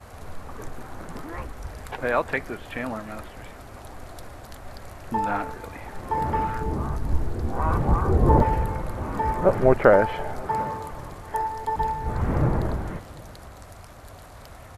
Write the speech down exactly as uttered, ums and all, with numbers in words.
Hey, I'll take those Chandler Masters. Not really. Oh, more trash.